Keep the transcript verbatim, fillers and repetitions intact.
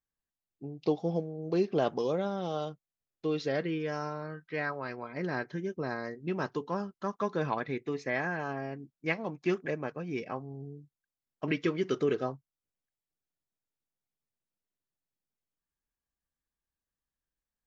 Ừm, tui cũng hông biết là bữa đó, ơ, tui sẽ đi, a, ra ngoài ngoải là thứ nhất là nếu mà tui có có có cơ hội thì tui sẽ, a, nhắn ông trước để mà có gì ông ông đi chung với tụi tui được hông?